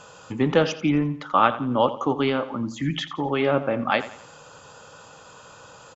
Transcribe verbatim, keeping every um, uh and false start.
Bei den Winterspielen traten Nordkorea und Südkorea beim Eishockey